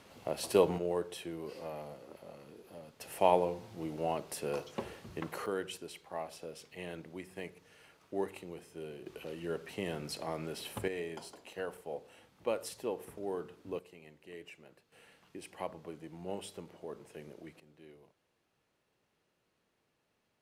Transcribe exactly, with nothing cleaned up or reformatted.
uh, still more to, uh, uh, to follow. We want to encourage this process, and we think working with the uh, Europeans on this phased, careful, but still forward-looking engagement is probably the most important thing that we can do.